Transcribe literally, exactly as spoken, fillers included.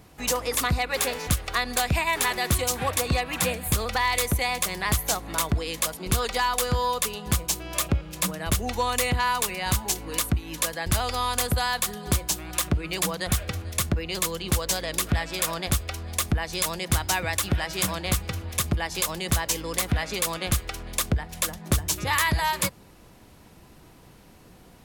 Freedom is my heritage, and the hand now that you hope that every day. Nobody said can I stop my way, cause me know Jah will open it. When I move on the highway, I move with speed, cause I'm not gonna stop doing it. Bring the water, bring the holy water, let me flash it on it. Flash it on the paparazzi, flash it on it. Flash it on the Babylon, and flash it on it. Flash, flash, flash. Jah love it.